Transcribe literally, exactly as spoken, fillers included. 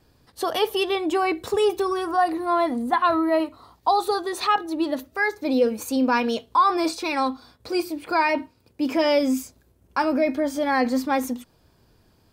So if you did enjoy, please do leave a like and comment. That would be great. Also, if this happens to be the first video you've seen by me on this channel, please subscribe because I'm a great person and I just might subscribe.